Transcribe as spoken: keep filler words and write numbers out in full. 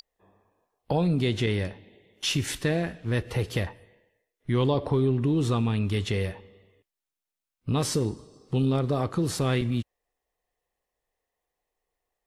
On geceye, çifte ve teke, yola koyulduğu zaman geceye. Nasıl bunlarda akıl sahibi